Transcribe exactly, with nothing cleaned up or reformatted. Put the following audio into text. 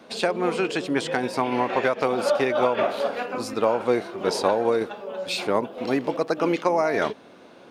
Chciałbym życzyć mieszkańcom powiatu olskiego zdrowych, wesołych świąt, no i bogatego Mikołaja.